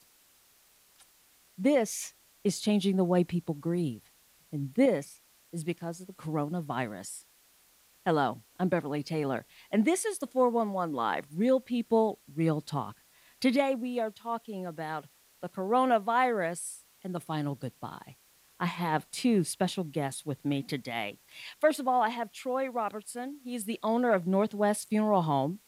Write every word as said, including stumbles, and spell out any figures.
This is changing the way people grieve. And this is because of the coronavirus. Hello, I'm Beverly Taylor, and this is the four one one Live, real people, real talk. Today we are talking about the coronavirus and the final goodbye. I have two special guests with me today. First of all, I have Troy Robertson. He's the owner of Northwest Funeral Home.